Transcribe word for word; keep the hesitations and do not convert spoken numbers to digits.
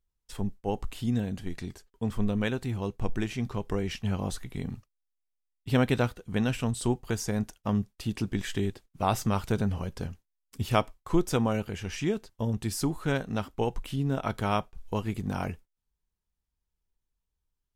von Bob Keener entwickelt und von der Melody Hall Publishing Corporation herausgegeben. Ich habe mir gedacht, wenn er schon so präsent am Titelbild steht, was macht er denn heute? Ich habe kurz einmal recherchiert und die Suche nach Bob Keener ergab Original.